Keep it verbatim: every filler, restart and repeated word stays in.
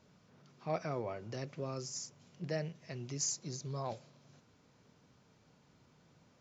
However, that was then and this is now.